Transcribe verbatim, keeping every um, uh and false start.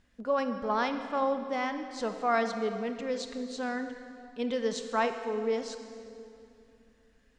Going blindfold, then, so far as Midwinter is concerned, into this frightful risk?